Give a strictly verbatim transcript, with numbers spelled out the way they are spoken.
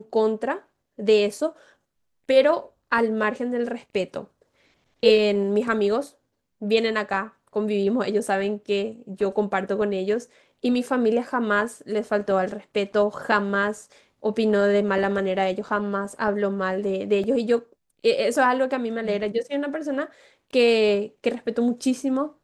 contra de eso, pero al margen del respeto. En mis amigos vienen acá, convivimos, ellos saben que yo comparto con ellos y mi familia jamás les faltó al respeto, jamás opinó de mala manera de ellos, jamás habló mal de, de ellos y yo, e- eso es algo que a mí me alegra. Yo soy una persona que, que respeto muchísimo